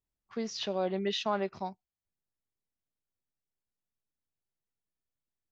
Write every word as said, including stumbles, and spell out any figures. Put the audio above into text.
Quiz sur euh, les méchants à l'écran.